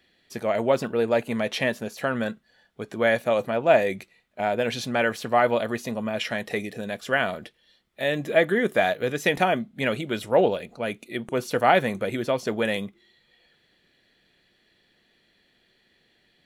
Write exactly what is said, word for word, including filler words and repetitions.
ago, I wasn't really liking my chance in this tournament with the way I felt with my leg. Uh, then it was just a matter of survival every single match, trying to take it to the next round. And I agree with that. But at the same time, you know, he was rolling. Like, it was surviving, but he was also winning